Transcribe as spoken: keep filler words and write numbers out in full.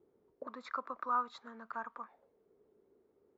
удочка поплавочная на карпа.